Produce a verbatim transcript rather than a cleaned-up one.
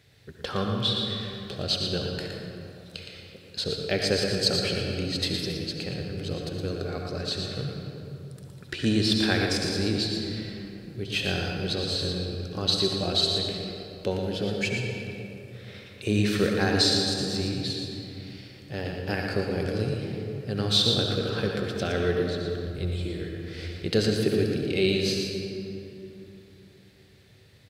or Tums plus milk. So excess consumption of these two things can result in milk alkali syndrome. P is Paget's disease, which uh, results in osteoclastic bone resorption. A for Addison's disease and acromegaly, and also I put hyperthyroidism in here. It doesn't fit with the A's